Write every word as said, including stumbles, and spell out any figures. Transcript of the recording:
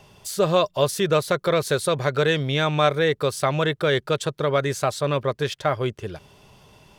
ଶହ ଅଶି ଦଶକର ଶେଷଭାଗରେ ମିଆଁମାରରେ ଏକ ସାମରିକ ଏକଛତ୍ରବାଦୀ ଶାସନ ପ୍ରତିଷ୍ଠା ହୋଇଥିଲା ।